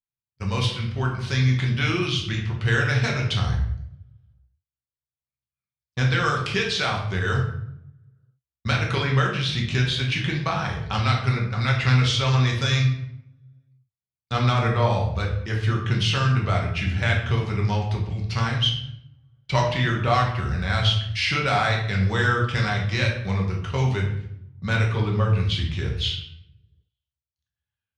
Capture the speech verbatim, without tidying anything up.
The most important thing you can do is be prepared ahead of time. And there are kits out there, medical emergency kits that you can buy. I'm not going to, I'm not trying to sell anything. I'm not at all. But if you're concerned about it, you've had COVID multiple times, talk to your doctor and ask, should I and where can I get one of the COVID medical emergency kits?